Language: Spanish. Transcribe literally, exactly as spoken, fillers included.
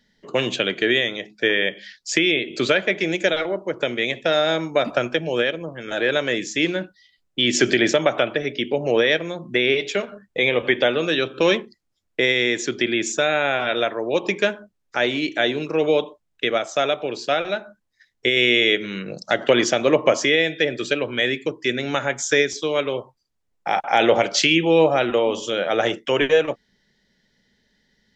Cónchale, qué bien. Este, sí, tú sabes que aquí en Nicaragua pues también están bastante modernos en el área de la medicina y se utilizan bastantes equipos modernos. De hecho, en el hospital donde yo estoy, eh, se utiliza la robótica. Ahí hay un robot que va sala por sala, eh, actualizando los pacientes. Entonces los médicos tienen más acceso a los, a, a los archivos, a los, a las historias de los